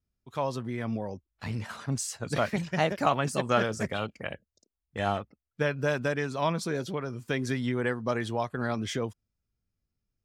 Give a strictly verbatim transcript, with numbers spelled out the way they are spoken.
we'll call it a V M world. I know. I'm so sorry. I had caught myself that. I was like, okay. Yeah. That, that, that is honestly, that's one of the things that you and everybody's walking around the show